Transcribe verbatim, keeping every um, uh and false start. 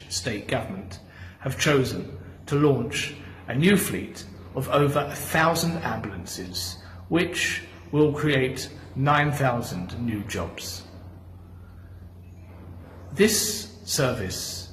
State Government have chosen to launch a new fleet of over a thousand ambulances, which will create nine thousand new jobs. This service